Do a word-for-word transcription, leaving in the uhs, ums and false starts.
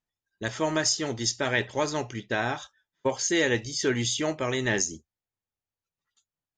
La formation disparaît trois ans plus tard, forcée à la dissolution par les nazis.